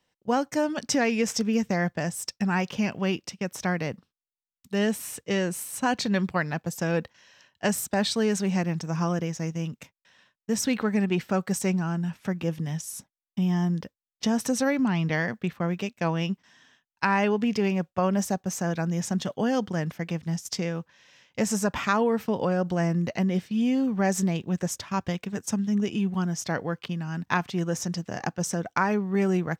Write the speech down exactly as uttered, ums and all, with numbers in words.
Welcome to I Used to Be a Therapist, and I can't wait to get started. This is such an important episode, especially as we head into the holidays, I think. This week, we're going to be focusing on forgiveness. And just as a reminder, before we get going, I will be doing a bonus episode on the essential oil blend Forgiveness too. This is a powerful oil blend, and if you resonate with this topic, if it's something that you want to start working on after you listen to the episode, I really recommend